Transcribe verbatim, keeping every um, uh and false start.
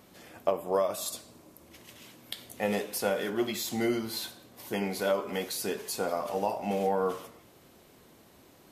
of rust, and it uh, it really smooths things out, makes it uh, a lot more